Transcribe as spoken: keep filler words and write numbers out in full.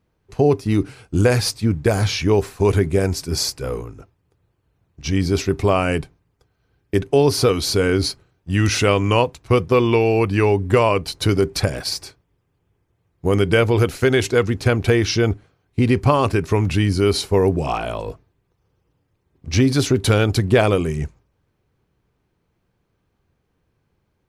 Report you, lest you dash your foot against a stone. Jesus replied, It also says, You shall not put the Lord your God to the test. When the devil had finished every temptation, he departed from Jesus for a while. Jesus returned to Galilee.